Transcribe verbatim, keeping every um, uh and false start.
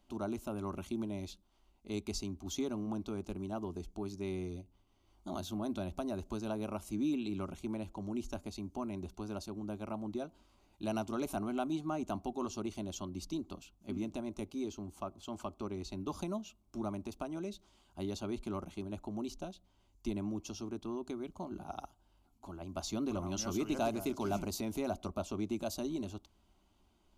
naturaleza de los regímenes eh, que se impusieron en un momento determinado después de... No, en su momento en España, después de la Guerra Civil y los regímenes comunistas que se imponen después de la Segunda Guerra Mundial, la naturaleza no es la misma y tampoco los orígenes son distintos. Evidentemente aquí es un fa- son factores endógenos, puramente españoles. Ahí ya sabéis que los regímenes comunistas tienen mucho sobre todo que ver con la, con la invasión de la, la Unión, Unión Soviética, Soviética, es decir, con sí. la presencia de las tropas soviéticas allí en esos...